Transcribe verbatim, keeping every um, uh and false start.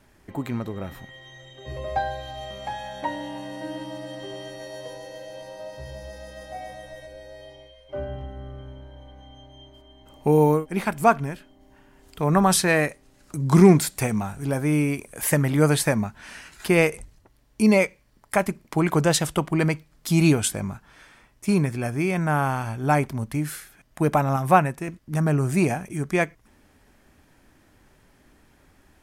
ελληνικού κινηματογράφου. Ο Ρίχαρντ Βάγνερ το ονόμασε Grund θέμα, δηλαδή θεμελιώδες θέμα, και είναι κάτι πολύ κοντά σε αυτό που λέμε κυρίως θέμα. Τι είναι δηλαδή? Ένα leitmotiv που επαναλαμβάνεται, μια μελωδία η οποία